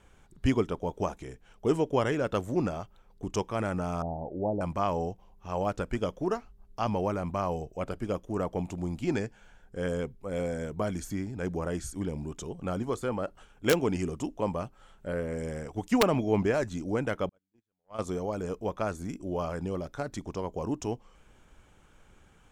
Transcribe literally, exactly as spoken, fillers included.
pigo litakuwa kwake. Kwa hivyo kwa Raila atavuna kutokana na wale ambao hawatapiga kura ama wale ambao watapiga kura kwa mtu mwingine eh, eh, bali si naibu wa rais William Ruto. Na alivyosema lengo ni hilo tu kwamba eh, kukiwa na mgombeaji huenda akabadilisha mawazo ya wale wakazi wa eneo la kati kutoka kwa Ruto